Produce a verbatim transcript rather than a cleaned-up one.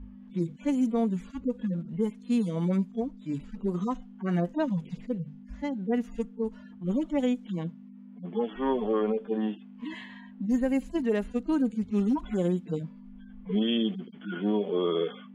qui est président du photoclub d'Erquy et en même temps qui est photographe amateur, donc qui fait de très belles photos. Bonjour Pierrick. Bonjour euh, Nathalie. Vous avez fait de la photo depuis toujours, Pierrick? Oui, depuis toujours. Euh...